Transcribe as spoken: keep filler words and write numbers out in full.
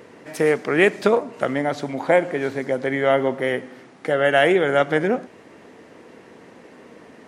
este proyecto, también a su mujer, que yo sé que ha tenido algo que, que ver ahí, ¿verdad, Pedro?